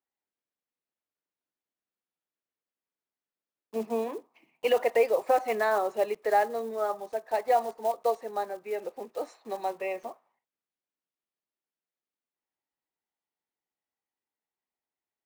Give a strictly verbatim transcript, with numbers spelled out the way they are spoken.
Ujú. Y lo que te digo, fue hace nada, o sea, literal nos mudamos acá, llevamos como dos semanas viviendo juntos, no más de eso.